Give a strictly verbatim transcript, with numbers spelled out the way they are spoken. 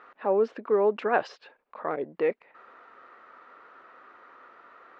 "How was the girl dressed?" cried Dick.